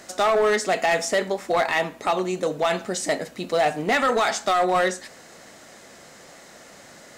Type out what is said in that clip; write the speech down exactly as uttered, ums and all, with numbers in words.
Star Wars, like I've said before, I'm probably the one percent of people that have never watched Star Wars.